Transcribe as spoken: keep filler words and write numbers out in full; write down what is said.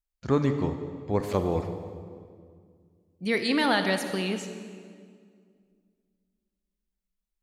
Crónico, por favor. Your email address, please.